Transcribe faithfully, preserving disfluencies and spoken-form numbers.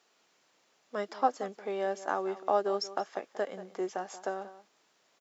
My thoughts and prayers are with all those affected in disaster